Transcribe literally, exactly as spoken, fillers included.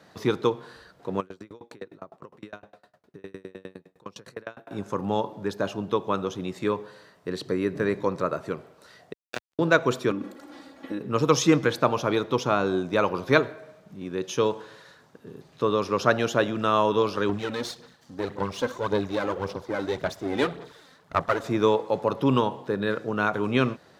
Por cierto, como les digo, que la propia eh, consejera informó de este asunto cuando se inició el expediente de contratación. Segunda cuestión. Nosotros siempre estamos abiertos al diálogo social y, de hecho, todos los años hay una o dos reuniones del Consejo del Diálogo Social de Castilla y León. Ha parecido oportuno tener una reunión